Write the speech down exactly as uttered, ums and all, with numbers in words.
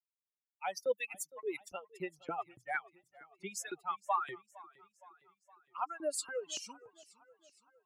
I still think it's probably a top ten job. Decent top five. I'm not necessarily sure.